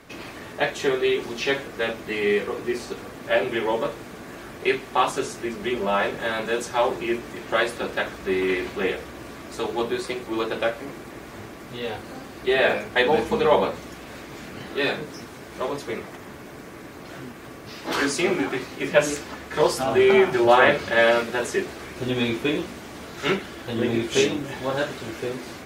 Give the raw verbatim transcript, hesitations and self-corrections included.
Actually, we checked that the this angry robot, it passes this green line, and that's how it, it tries to attack the player. So what do you think? Will it attack him? Yeah. Yeah, yeah. I vote for the robot. Yeah, robots win. You've seen that it, it has crossed the, the line, and that's it. Can you make it fail? Hmm? Can you make it fail? What happened to the fail?